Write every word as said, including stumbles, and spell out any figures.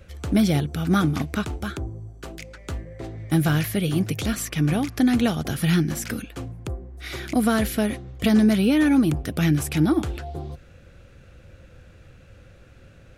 med hjälp av mamma och pappa. Men varför är inte klasskamraterna glada för hennes skull? Och varför prenumererar de inte på hennes kanal?